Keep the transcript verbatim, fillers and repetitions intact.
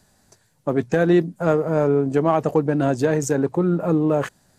وبالتالي الجماعة تقول بأنها جاهزة لكل